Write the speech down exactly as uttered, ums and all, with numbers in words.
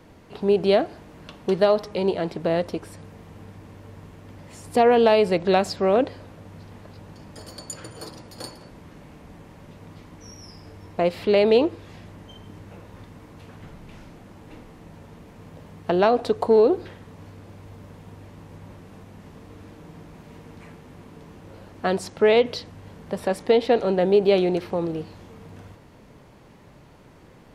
media without any antibiotics. Sterilize a glass rod by flaming. Allow to cool. And spread the suspension on the media uniformly.